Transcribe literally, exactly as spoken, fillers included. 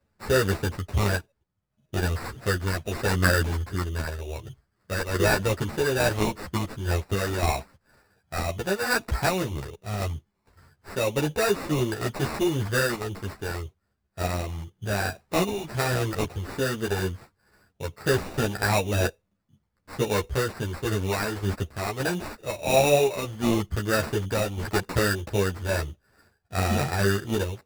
services to parent, you know, for example, say marriage is to marry a woman. Right? Like that, they'll consider that hate speech and they'll throw you off. Uh, but then they're not telling you. Um, so, but it does seem, it just seems very interesting um, that anytime a conservative or Christian outlet so, or person sort of rises to prominence, all of the progressive guns get turned towards them. Uh, I, you know,